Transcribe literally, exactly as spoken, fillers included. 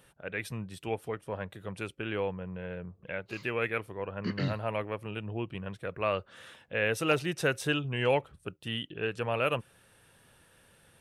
Ja, det er ikke sådan de store frygt for, at han kan komme til at spille i år, men øh, ja, det, det var ikke alt for godt, og han, han har nok i hvert fald lidt en hovedpine, han skal have plejet. Øh, så lad os lige tage til New York, fordi øh, Jamal Adams